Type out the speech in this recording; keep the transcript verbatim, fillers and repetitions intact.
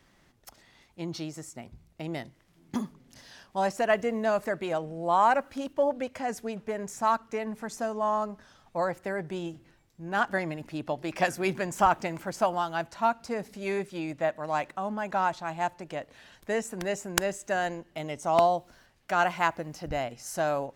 In Jesus' name, amen. Well, I said I didn't know if there'd be a lot of people because we'd been socked in for so long, or if there would be not very many people because we've been socked in for so long. I've talked to a few of you that were like, oh my gosh, I have to get this and this and this done, and it's all got to happen today. So